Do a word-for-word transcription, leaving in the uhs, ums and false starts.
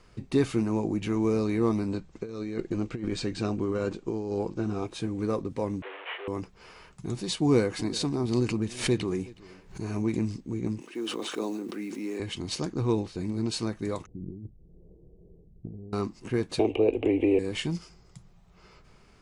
different than what we drew earlier on in the earlier in the previous example. We had O, then R two without the bond on. Now if this works, and it's sometimes a little bit fiddly, uh, we can we can use what's called an abbreviation. And select the whole thing, then I select the option. Um, create template abbreviation.